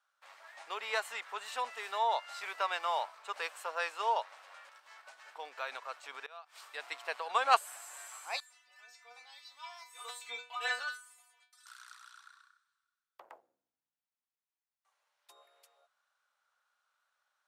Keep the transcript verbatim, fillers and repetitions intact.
乗りやすいポジションっていうのを知るためのちょっとエクササイズを今回のカッチューブではやっていきたいと思います。はい、よろしくお願いします。よろしくお願いします。